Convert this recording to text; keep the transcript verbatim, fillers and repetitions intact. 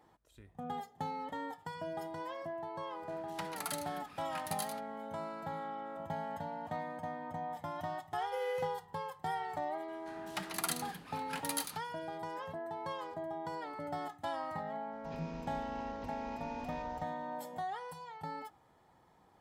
tři.